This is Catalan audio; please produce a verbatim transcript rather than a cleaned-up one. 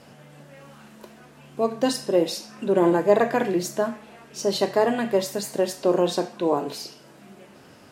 Poc després, durant la guerra carlista, s'aixecaren aquestes tres torres actuals.